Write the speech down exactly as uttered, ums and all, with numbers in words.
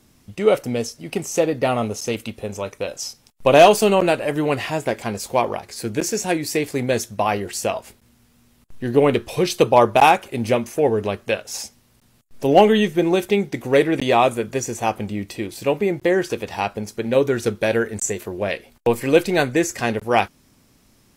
You do have to miss, you can set it down on the safety pins like this. But I also know not everyone has that kind of squat rack, so this is how you safely miss by yourself. You're going to push the bar back and jump forward like this. The longer you've been lifting, the greater the odds that this has happened to you too, so don't be embarrassed if it happens, but know there's a better and safer way. So if you're lifting on this kind of rack,